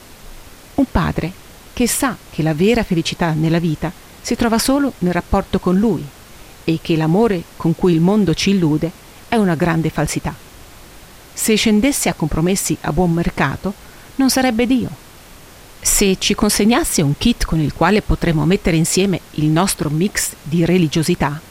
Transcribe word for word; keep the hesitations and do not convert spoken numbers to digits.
Un padre che sa che la vera felicità nella vita si trova solo nel rapporto con lui e che l'amore con cui il mondo ci illude è una grande falsità. Se scendesse a compromessi a buon mercato, non sarebbe Dio. Se ci consegnasse un kit con il quale potremmo mettere insieme il nostro mix di religiosità,